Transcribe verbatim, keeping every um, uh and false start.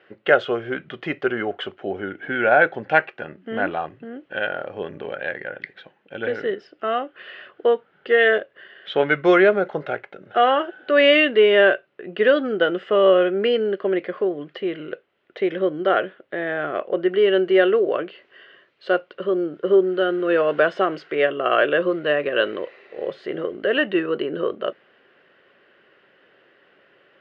Alltså, hur, då tittar du ju också på hur, hur är kontakten mm. mellan mm. Eh, hund och ägare liksom. Eller precis, hur? Ja. Och, eh, så om vi börjar med kontakten. Ja, då är ju det grunden för min kommunikation till, till hundar. Eh, och det blir en dialog. Så att hund, hunden och jag börjar samspela, eller hundägaren och, och sin hund, eller du och din hund.